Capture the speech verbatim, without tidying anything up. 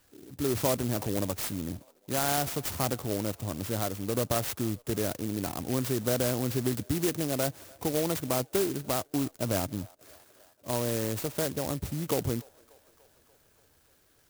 blevet for den her coronavaccine. Jeg er så træt af corona efterhånden, så jeg har det sådan, lad dig bare skyde det der ind i min arm. Uanset hvad det er, uanset hvilke bivirkninger der er. Corona skal bare dø, det skal bare ud af verden. Og øh, så faldt jeg over en pige i går på en